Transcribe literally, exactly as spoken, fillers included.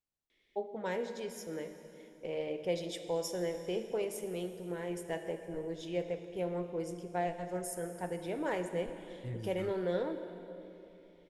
pouco mais disso, né? É, que a gente possa, né, ter conhecimento mais da tecnologia, até porque é uma coisa que vai avançando cada dia mais, né? E querendo ou Exato. não,